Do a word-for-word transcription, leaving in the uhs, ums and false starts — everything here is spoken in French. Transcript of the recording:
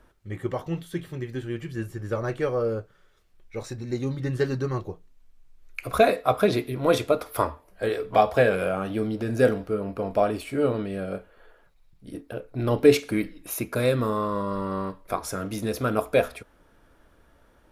Mais que par contre, tous ceux qui font des vidéos sur YouTube, c'est, c'est des arnaqueurs. Euh, genre, c'est des, les Yomi Denzel de demain, quoi. Après, après j'ai, moi, j'ai pas. Enfin, bah après, euh, un Yomi Denzel, on peut, on peut en parler si tu veux, hein, mais. Euh, n'empêche que c'est quand même un. Enfin, c'est un businessman hors pair, tu vois.